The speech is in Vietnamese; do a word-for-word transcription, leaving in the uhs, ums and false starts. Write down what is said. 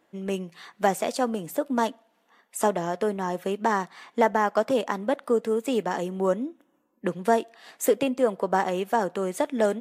mình và sẽ cho mình sức mạnh. Sau đó tôi nói với bà là bà có thể ăn bất cứ thứ gì bà ấy muốn. Đúng vậy, sự tin tưởng của bà ấy vào tôi rất lớn,